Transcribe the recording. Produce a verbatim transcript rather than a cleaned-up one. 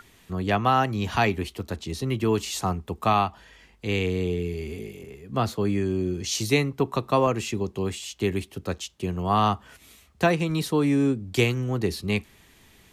山に入る人たちですね、漁師さんとか、えー、まあそういう自然と関わる仕事をしている人たちっていうのは、大変にそういう弦をですね、